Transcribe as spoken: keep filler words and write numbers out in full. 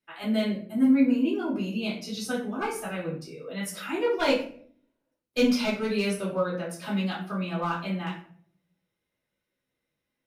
and then and then remaining obedient to just like what I said I would do. And it's kind of like integrity is the word that's coming up for me a lot in that